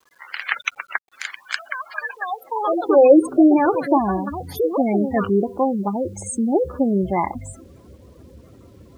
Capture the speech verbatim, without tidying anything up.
Here's Pinocchio. She's wearing her beautiful white snow queen dress.